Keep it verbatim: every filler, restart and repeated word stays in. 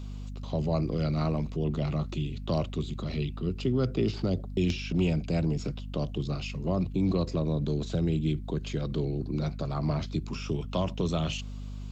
ha van olyan állampolgár, aki tartozik a helyi költségvetésnek, és milyen természetű tartozása van, ingatlanadó, személygépkocsi adó, nem talán más típusú tartozás.